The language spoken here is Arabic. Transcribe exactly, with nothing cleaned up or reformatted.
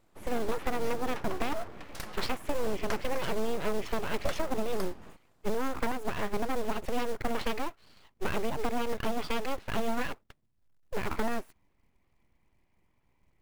مثلا نظرة قدام يحس ان في مكان الحنين او مش هيبقى في شغل ليهم، ان هو خلاص بقى غالبا الواحد بيعمل كل حاجة، بقى بيقدر يعمل اي حاجة في اي وقت، بقى خلاص